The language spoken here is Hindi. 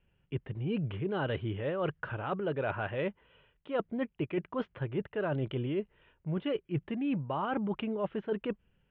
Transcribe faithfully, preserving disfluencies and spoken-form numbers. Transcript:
इतनी घिन आ रही है और खराब लग रहा है कि अपने टिकट को स्थगित कराने के लिए मुझे इतनी बार बुकिंग ऑफ़िसर के